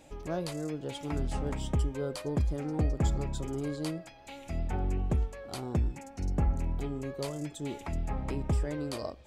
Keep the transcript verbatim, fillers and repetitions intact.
Right here, we're just gonna switch to the gold camera, which looks amazing. Um, and we go into a training log.